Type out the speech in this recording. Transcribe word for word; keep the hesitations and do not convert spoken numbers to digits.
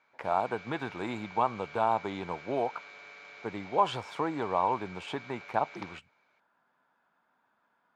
Card, admittedly, he'd won the Derby in a walk, but he was a three-year-old in the Sydney Cup. He was